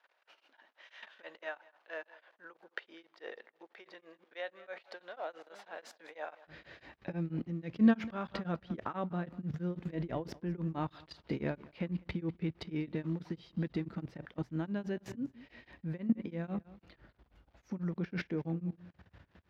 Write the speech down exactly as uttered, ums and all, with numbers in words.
wenn er äh, Logopäde, Logopädin werden möchte. Ne? Also das heißt, wer ähm, in der Kindersprachtherapie arbeiten wird, wer die Ausbildung macht, der kennt P O P T, der muss sich mit dem Konzept auseinandersetzen, wenn er phonologische Störungen